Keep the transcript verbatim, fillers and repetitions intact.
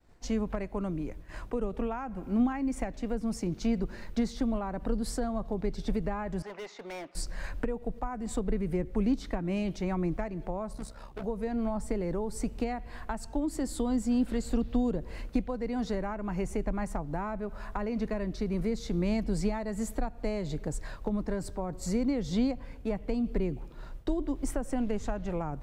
para a economia. Por outro lado, não há iniciativas no sentido de estimular a produção, a competitividade, os investimentos. Preocupado em sobreviver politicamente, em aumentar impostos, o governo não acelerou sequer as concessões em infraestrutura, que poderiam gerar uma receita mais saudável, além de garantir investimentos em áreas estratégicas, como transportes e energia e até emprego. Tudo está sendo deixado de lado.